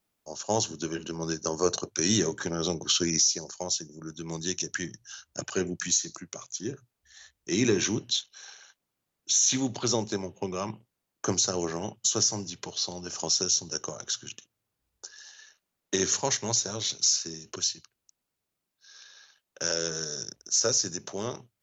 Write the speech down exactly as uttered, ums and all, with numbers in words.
en France, vous devez le demander dans votre pays. Il n'y a aucune raison que vous soyez ici en France et que vous le demandiez, qu'après vous ne puissiez plus partir. Et il ajoute, si vous présentez mon programme comme ça aux gens, soixante-dix pour cent des Français sont d'accord avec ce que je dis. Et franchement, Serge, c'est possible. Euh, ça, c'est des points